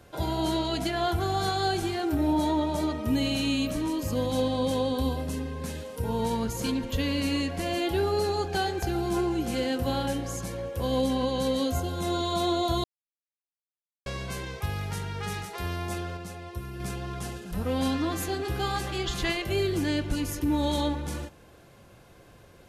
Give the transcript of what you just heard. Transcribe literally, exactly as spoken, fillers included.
Одягає модний блузон, осінь вчителю танцює вальс озон. Гроно сенкан і ще вільне письмо.